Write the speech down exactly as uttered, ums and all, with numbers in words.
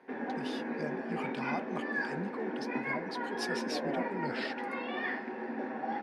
Dadurch werden ihre Daten nach Beendigung des Bewerbungsprozesses wieder gelöscht.